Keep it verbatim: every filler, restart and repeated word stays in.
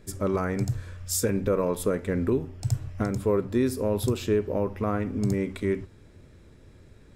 align center also I can do. And for this also shape outline, make it